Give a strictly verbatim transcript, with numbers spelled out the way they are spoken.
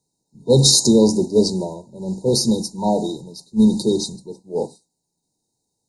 Butch steals the gizmo and impersonates Marty in his communications with Wolf.